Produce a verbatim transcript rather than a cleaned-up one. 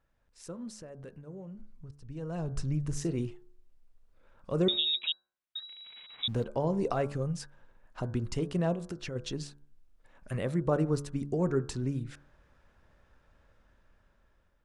Some said that no one was to be allowed to leave the city. Others that all the icons had been taken out of the churches and everybody was to be ordered to leave.